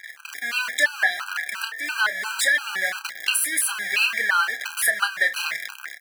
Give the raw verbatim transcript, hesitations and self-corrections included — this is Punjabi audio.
ਮਾਡਲ ਦੀ ਆਲੋਚਨਾ ਨਾਲ ਕਿਸੇ ਸੰਵੇਗ ਨਾਲ ਸੰਬੰਧਿਤ ਹੈ।